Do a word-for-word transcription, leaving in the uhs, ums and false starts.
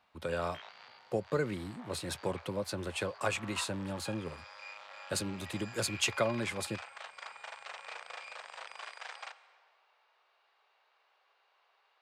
A já poprvé vlastně sportovat jsem začal, až když jsem měl senzor. Já jsem, do té doby, já jsem čekal, než vlastně